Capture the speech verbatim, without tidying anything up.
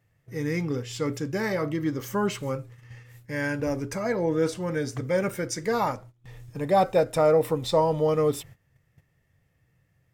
in English. So today I'll give you the first one, and uh, the title of this one is The Benefits of God. And I got that title from Psalm one oh three.